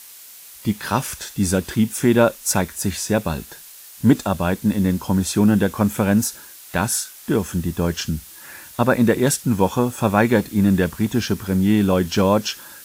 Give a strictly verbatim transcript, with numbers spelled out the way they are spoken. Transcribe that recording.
Die Kraft dieser Triebfeder zeigt sich sehr bald. Mitarbeiten in den Kommissionen der Konferenz, das dürfen die Deutschen. Aber in der ersten Woche verweigert ihnen der britische Premier Lloyd George